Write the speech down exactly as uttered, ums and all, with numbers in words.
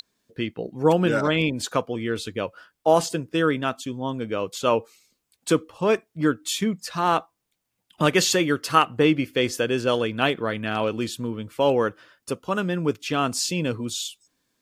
people. Roman yeah. Reigns a couple years ago. Austin Theory not too long ago. So to put your two top, I guess say your top babyface that is L A Knight right now, at least moving forward, to put him in with John Cena, who's